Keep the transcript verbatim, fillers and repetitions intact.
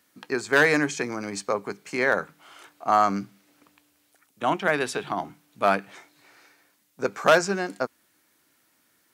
it was very interesting when we spoke with Pierre. Um, don't try this at home, but the president of